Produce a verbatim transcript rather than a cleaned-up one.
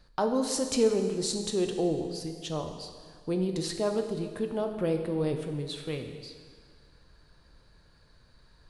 "I will sit here and listen to it all," said Charles, when he discovered that he could not break away from his friends.